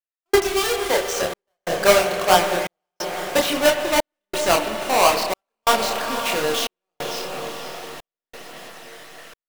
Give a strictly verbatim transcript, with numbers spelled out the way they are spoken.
Lieutenant said so, going to climb her heels, but she recollected herself and paused like an honest creature as she was.